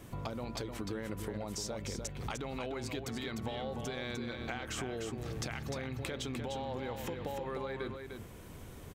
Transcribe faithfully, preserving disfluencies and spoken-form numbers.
I don't take for granted for one second. I don't always get to be involved in actual tackling, catching the ball, you know, football related.